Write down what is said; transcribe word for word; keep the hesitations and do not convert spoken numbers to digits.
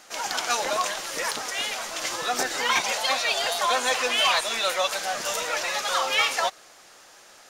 那我刚才，我刚才说，我刚才跟买东西的时候跟他说那个那个。